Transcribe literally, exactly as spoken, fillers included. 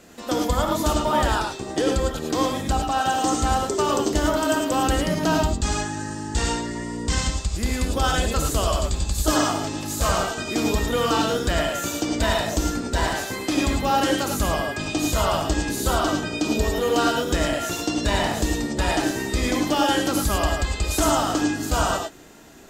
Então vamos apoiar. Eu vou te convidar para rodar no palcão da quarenta. E o quarenta sobe, sobe, sobe. E o outro lado desce, desce, desce. E o quarenta sobe, sobe, sobe. O outro lado desce, desce, desce. E o quarenta sobe, sobe, sobe.